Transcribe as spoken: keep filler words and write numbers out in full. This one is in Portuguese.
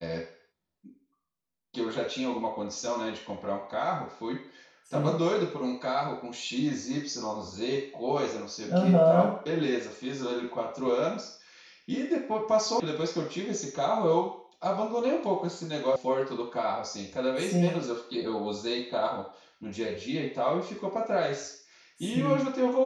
que eu já tinha alguma condição, né, de comprar um carro, fui, tava Sim. doido por um carro com X, Y, Z, coisa, não sei o que e tal. Aham. Beleza, fiz ele quatro anos e depois passou, depois que eu tive esse carro, eu abandonei um pouco esse negócio conforto do carro, assim, cada vez menos Sim. eu, fiquei, eu usei carro no dia a dia e tal e ficou para trás. E hoje Sim. eu tenho